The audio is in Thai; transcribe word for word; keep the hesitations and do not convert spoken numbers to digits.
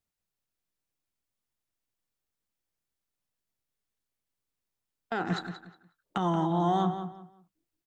อ่ะอ๋อ